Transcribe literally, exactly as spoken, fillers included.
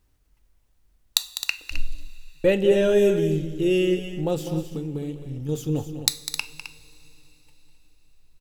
Bendeli e masu pengben nyosuno.